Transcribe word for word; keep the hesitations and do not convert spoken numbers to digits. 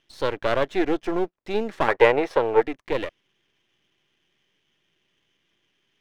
सरकाराची रचणूक तीन फांट्यांनी संघटीत केल्या.